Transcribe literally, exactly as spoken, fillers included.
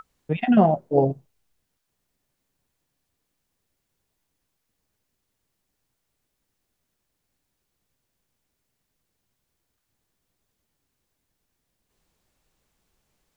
¿Bien o, o-